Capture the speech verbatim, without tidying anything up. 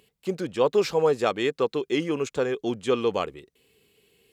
কিন্তু যত সময় যাবে তত এই অনুষ্ঠানের ঔজ্জ্বল্য বাড়বে।